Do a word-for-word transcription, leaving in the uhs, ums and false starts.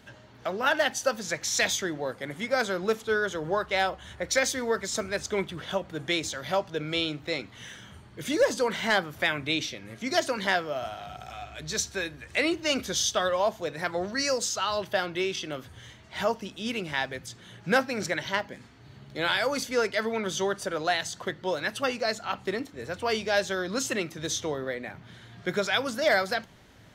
a lot of that stuff is accessory work, and if you guys are lifters or work out, accessory work is something that's going to help the base or help the main thing. If you guys don't have a foundation, if you guys don't have a, just a, anything to start off with, and have a real solid foundation of healthy eating habits, nothing's going to happen. You know, I always feel like everyone resorts to the last quick bullet, and that's why you guys opted into this. That's why you guys are listening to this story right now. Because I was there. I was at